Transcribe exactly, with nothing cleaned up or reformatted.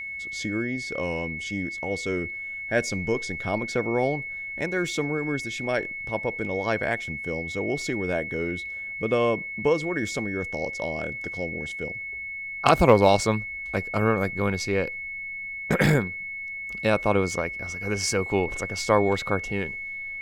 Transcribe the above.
series. Um, she's also had some books and comics of her own, and there's some rumors that she might pop up in a live action film, so we'll see where that goes. But uh, Buzz, what are some of your thoughts on the Clone Wars film? I thought it was awesome. Like, I remember like going to see it. Yeah, I thought it was like, I was like, oh, this is so cool. It's like a Star Wars cartoon.